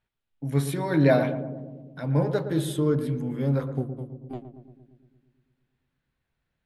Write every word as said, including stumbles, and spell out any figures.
você olhar a mão da pessoa desenvolvendo a